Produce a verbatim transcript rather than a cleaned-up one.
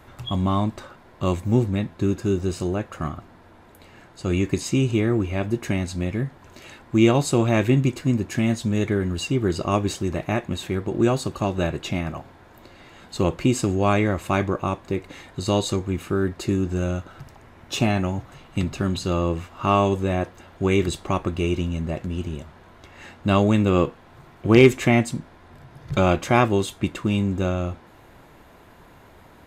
amount of movement due to this electron. So you can see here we have the transmitter. We also have in between the transmitter and receiver is obviously the atmosphere, but we also call that a channel. So a piece of wire, a fiber optic, is also referred to the channel in terms of how that wave is propagating in that medium. Now when the wave trans uh, travels between the